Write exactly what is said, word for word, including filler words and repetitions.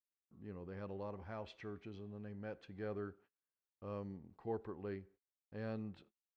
you know, they had a lot of house churches, and then they met together um, corporately. And